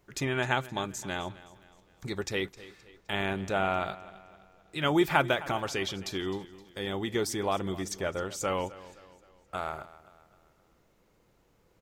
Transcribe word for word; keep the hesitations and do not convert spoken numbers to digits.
thirteen and a half months now, give or take. And, uh, you know, we've had that conversation too. You know, we go see a lot of movies together. So, uh,